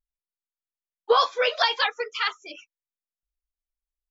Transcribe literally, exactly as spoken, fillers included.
Both ring lights are fantastic.